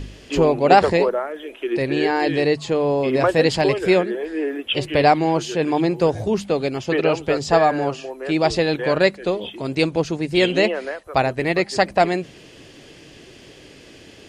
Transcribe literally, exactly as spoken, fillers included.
mucho coraje, tenía el derecho de hacer esa elección. Esperamos el momento justo que nosotros pensábamos que iba a ser el correcto, con tiempo suficiente, para tener exactamente